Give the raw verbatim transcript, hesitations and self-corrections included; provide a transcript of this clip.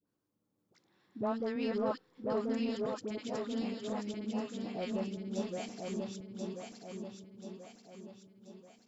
Boundary road, boundary road,